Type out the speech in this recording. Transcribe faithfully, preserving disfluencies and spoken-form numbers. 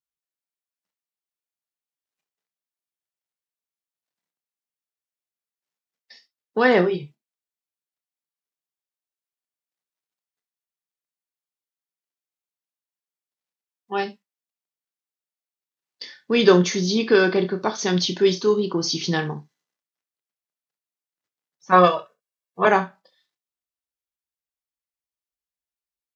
Ouais, oui. Ouais. Oui, donc tu dis que quelque part c'est un petit peu historique aussi finalement? Ça voilà.